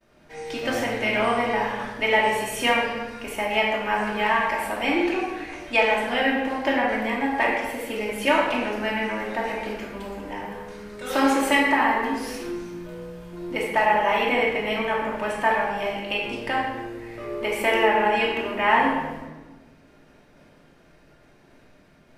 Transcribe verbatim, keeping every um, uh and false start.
Quito se enteró de la, de la decisión que se había tomado ya casa adentro y a las nueve en punto de la mañana Tarqui se silenció en los nueve noventa de amplitud modulada. Son sesenta años de estar al aire, de tener una propuesta radial ética, de ser la radio plural,